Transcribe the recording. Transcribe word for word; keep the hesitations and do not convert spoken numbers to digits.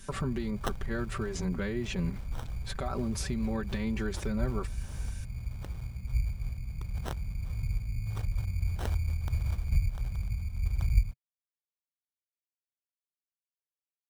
Far from being prepared for his invasion, Scotland seemed more dangerous than ever.